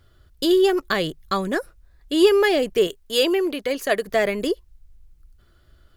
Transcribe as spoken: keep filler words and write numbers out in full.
EMI అవునా EMI అయితే ఏమేం డీటెయిల్స్ అడుగుతారండీ?